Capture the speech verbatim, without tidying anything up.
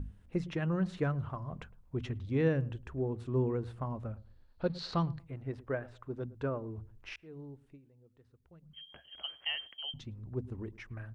His generous young heart, which had yearned towards Laura's father, had sunk in his breast with a dull, chill feeling of disappointment with the rich man.